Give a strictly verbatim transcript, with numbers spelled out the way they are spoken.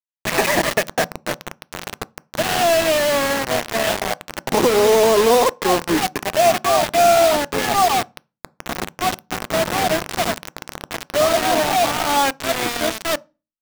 Ô, louco, bicho.